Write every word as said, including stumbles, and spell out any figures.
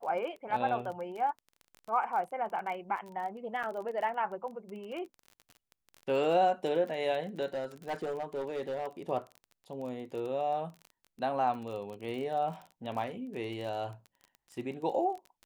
ấy. Thế là bắt đầu Ờ. tớ mới uh, gọi hỏi xem là dạo này bạn uh, như thế nào rồi, bây giờ đang làm với công việc gì ấy. Tớ tớ đợt này ấy, đợt ờ, ra trường xong tớ về tớ học kỹ thuật, xong rồi tớ ờ, đang làm ở một cái ờ, nhà máy về ờ, chế biến gỗ.